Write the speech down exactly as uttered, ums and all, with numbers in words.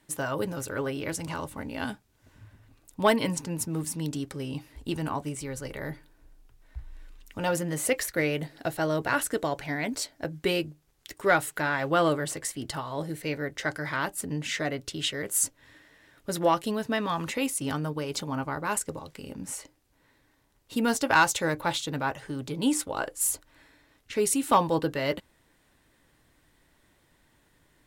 though, in those early years in California. One instance moves me deeply, even all these years later. When I was in the sixth grade, a fellow basketball parent, a big, gruff guy well over six feet tall who favored trucker hats and shredded T-shirts, was walking with my mom, Tracy, on the way to one of our basketball games. He must have asked her a question about who Denise was. Tracy fumbled a bit,